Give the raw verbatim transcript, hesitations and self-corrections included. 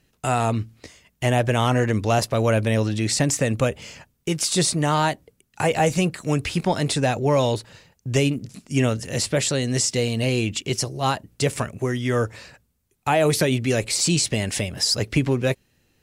Um, and I've been honored and blessed by what I've been able to do since then. But it's just not – I think when people enter that world, they – you know, especially in this day and age, it's a lot different where you're – I always thought you'd be like C-SPAN famous. Like people would be like,